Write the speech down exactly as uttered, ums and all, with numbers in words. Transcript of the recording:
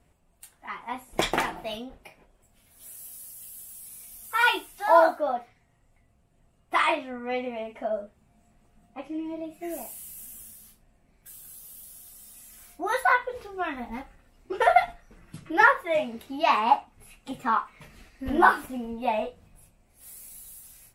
Right, let's I think. Hey, stop! Oh, good. That is really, really cool. I can really see it. What's happened to my hair? Nothing yet. Get up. Nothing yet.